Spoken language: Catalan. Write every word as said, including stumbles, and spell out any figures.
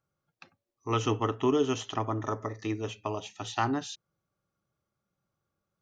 Les obertures es troben repartides per les façanes.